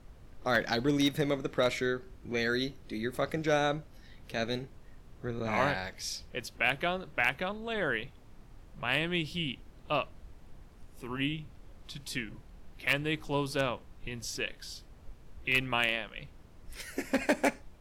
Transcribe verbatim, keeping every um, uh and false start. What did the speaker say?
Alright, I relieve him of the pressure. Larry, do your fucking job. Kevin, relax. Right. It's back on back on Larry. Miami Heat up three to two. Can they close out in six in Miami?